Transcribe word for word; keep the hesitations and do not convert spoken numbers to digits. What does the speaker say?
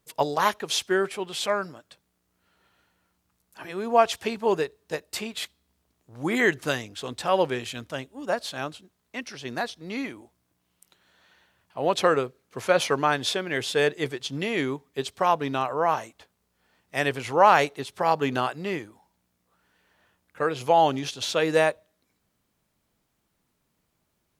a lack of spiritual discernment. I mean, we watch people that, that teach weird things on television and think, ooh, that sounds interesting. That's new. I once heard a professor of mine in seminary said, if it's new, it's probably not right. And if it's right, it's probably not new. Curtis Vaughan used to say that